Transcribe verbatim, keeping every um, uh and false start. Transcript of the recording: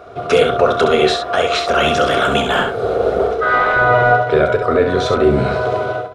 que el portugués ha extraído de la mina. Quédate con ellos, Olim.